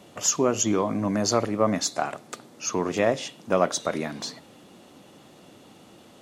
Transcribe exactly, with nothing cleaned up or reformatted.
La persuasió només arriba més tard, sorgeix de l'experiència.